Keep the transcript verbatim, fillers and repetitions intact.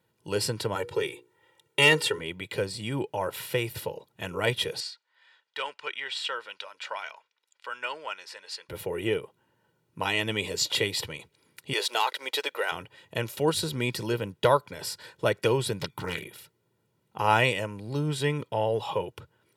Listen to my plea. Answer me because you are faithful and righteous. Don't put your servant on trial, for no one is innocent before you. My enemy has chased me. He has knocked me to the ground and forces me to live in darkness like those in the grave. I am losing all hope.